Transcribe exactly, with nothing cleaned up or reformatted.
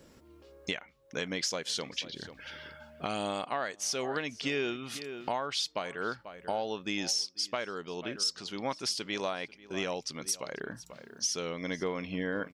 Yeah, that makes life so much easier. Uh, all right, so we're going to give our spider all of these spider abilities because we want this to be like the ultimate spider. So I'm going to go in here